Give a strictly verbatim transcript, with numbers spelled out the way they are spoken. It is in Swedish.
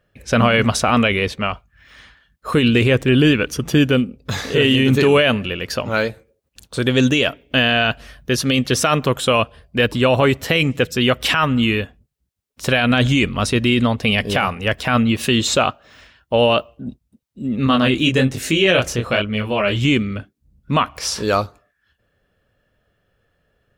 Sen har jag ju massa andra grejer som jag skyldigheter i livet, så tiden är ju inte oändlig liksom. Nej. Så det är väl det. Eh, det som är intressant också, det är att jag har ju tänkt efter, jag kan ju träna gym, alltså det är någonting jag kan. Ja. Jag kan ju fysa. Och man har ju identifierat sig själv med att vara gymmax. Ja.